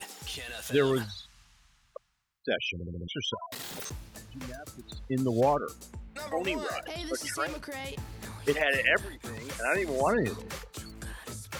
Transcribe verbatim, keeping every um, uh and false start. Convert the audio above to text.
there was session exercise, gymnastics in the water, pony ride. Hey, this is Sam McRae. It had everything, and I didn't even want any of it.